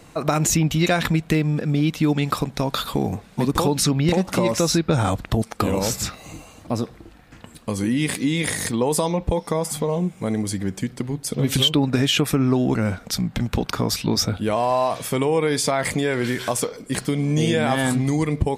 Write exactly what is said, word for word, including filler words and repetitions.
Wann sind ihr eigentlich mit dem Medium in Kontakt gekommen? Oder konsumiert ihr das überhaupt, Podcasts? Ja. Also, also ich, ich höre einmal Podcasts vor allem, wenn ich Musik wie Tüten putzen. Wie viele so. Stunden hast du schon verloren zum, beim Podcast hören? Ja, verloren ist es eigentlich nie, weil ich, also ich tue nie hey, einfach nur einen Podcast